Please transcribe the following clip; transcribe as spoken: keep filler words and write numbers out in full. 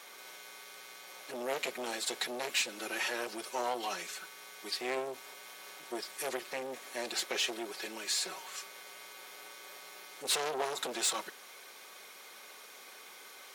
and recognize the connection that I have with all life, with you, with everything, and especially within myself. And so I welcome this opportunity.